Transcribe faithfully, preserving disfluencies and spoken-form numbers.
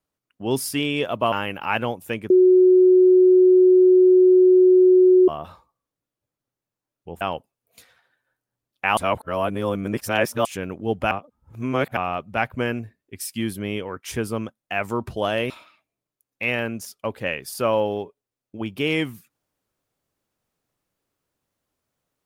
We'll see about nine. I don't think it's uh we'll out. Out girl on the only next question. Will ba- uh, Beckman, excuse me, or Chisholm ever play? And okay, so we gave